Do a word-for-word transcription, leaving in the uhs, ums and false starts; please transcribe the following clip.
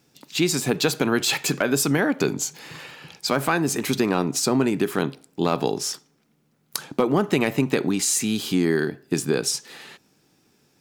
Jesus had just been rejected by the Samaritans. So I find this interesting on so many different levels. But one thing I think that we see here is this.